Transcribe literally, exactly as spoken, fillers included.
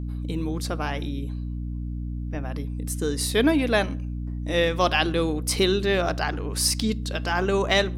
en motorvej i, hvad var det, et sted i Sønderjylland, øh, hvor der lå telte, og der lå skidt, og der lå alt